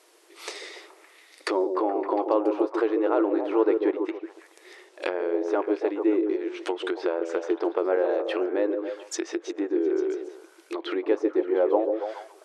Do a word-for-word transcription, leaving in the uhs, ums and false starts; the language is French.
Quand, quand, quand on parle de choses très générales, on est toujours d'actualité. Euh, c'est un peu ça l'idée, et je pense que ça, ça s'étend pas mal à la nature humaine, c'est cette idée de... Dans tous les cas, c'était mieux avant.